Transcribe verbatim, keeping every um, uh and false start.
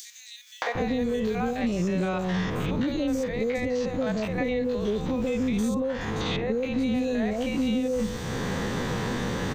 ये वीडियो नहीं मिला क्योंकि ये फेक है। इसे अच्छे लगे दोस्तों को भी वीडियो शेयर कीजिए, लाइक कीजिए।